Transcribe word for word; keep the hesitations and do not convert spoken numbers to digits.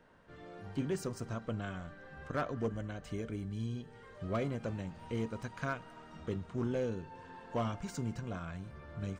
จึงได้ทรงสถาปนาพระอุบลวรรณเถรีนี้ไว้ในตำแหน่งเอตทัคคะเป็นผู้เลิศกว่าภิกษุณีทั้งหลายใน